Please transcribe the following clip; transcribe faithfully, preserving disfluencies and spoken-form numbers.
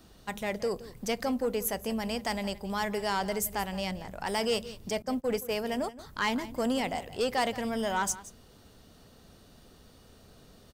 మాట్లాడుతూ జక్కంపూడి సత్యమనే తనని కుమారుడిగా ఆదరిస్తారని అన్నారు. అలాగే జక్కంపూడి సేవలను ఆయన కొనియాడారు. ఈ కార్యక్రమంలో రాష్ట్ర